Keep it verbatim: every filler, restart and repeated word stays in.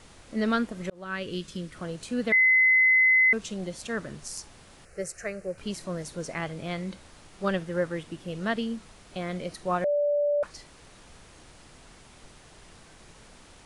In the month of July eighteen twenty-two, there was an approaching disturbance. This tranquil peacefulness was at an end. One of the rivers became muddy, and its water